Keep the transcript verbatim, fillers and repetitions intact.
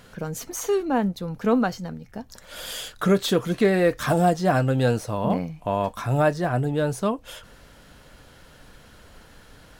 그런 슴슴한 좀 그런 맛이 납니까? 그렇죠. 그렇게 강하지 않으면서 네. 어, 강하지 않으면서